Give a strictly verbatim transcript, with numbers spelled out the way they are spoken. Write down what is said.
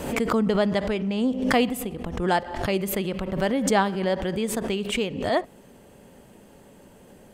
கொண்டு வந்த பெண்ணே கைது செய்யப்பட்டுள்ளார். கைது செய்யப்பட்டவர் ஜாகில பிரதேசத்தைச் சேர்ந்த